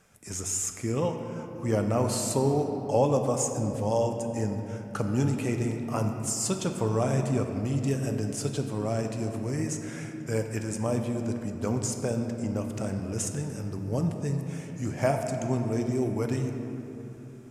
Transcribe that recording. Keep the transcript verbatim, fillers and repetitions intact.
is a skill. We are now so, all of us, involved in communicating on such a variety of media and in such a variety of ways that it is my view that we don't spend enough time listening. And the one thing you have to do in radio, whether you